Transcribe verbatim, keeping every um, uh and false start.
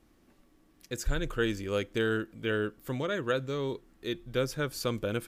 it's kind of crazy. Like they're they're from what I read though, it does have some benefits